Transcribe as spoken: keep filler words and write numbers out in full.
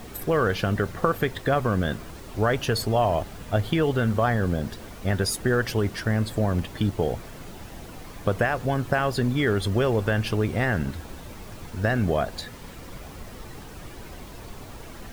flourish under perfect government, righteous law, a healed environment, and a spiritually transformed people. But that one thousand years will eventually end. Then what?